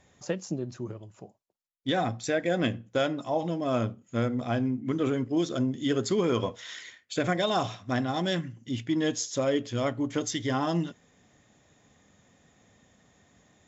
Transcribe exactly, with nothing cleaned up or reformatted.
setzen den Zuhörern vor. Ja, sehr gerne. Dann auch nochmal ähm, einen wunderschönen Gruß an Ihre Zuhörer. Stefan Gerlach, mein Name. Ich bin jetzt seit ja, gut vierzig Jahren